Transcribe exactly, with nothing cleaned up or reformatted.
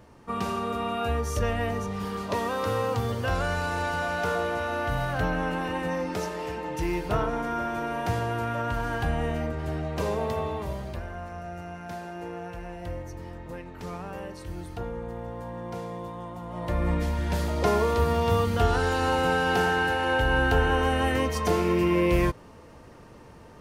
Voices all night, divine all night, when Christ was born. All night, divine.